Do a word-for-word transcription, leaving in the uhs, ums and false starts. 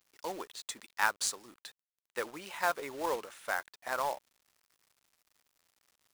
owe it to the absolute that we have a world effect at all.